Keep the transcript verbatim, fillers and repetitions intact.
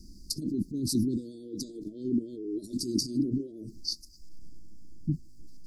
type of person where I was like, oh no, I can't handle her.